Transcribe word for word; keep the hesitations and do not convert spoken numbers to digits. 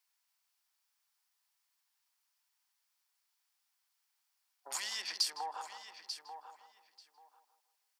Oui, effectivement. Oui, effectivement.